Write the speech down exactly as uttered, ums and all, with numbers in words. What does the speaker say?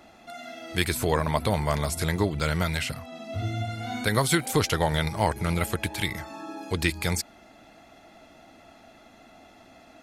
vilket får honom att omvandlas till en godare människa. Den gavs ut första gången arton fyrtiotre och Dickens